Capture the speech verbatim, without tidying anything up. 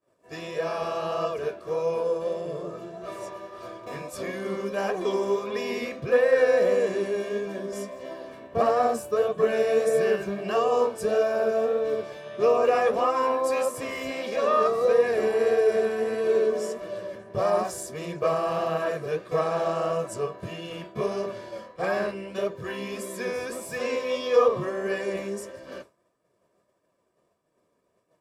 the outer courts, into that holy place, past the brazen altar. Lord, I want to see your face. Pass me by the crowds of people and the priests who sing your praise.